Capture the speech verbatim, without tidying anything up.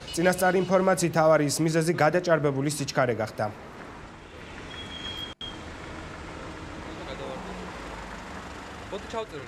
წინასწარი ინფორმაციით ავარიის მიზეზი გადაჭარბებული სიჩქარე გახდა.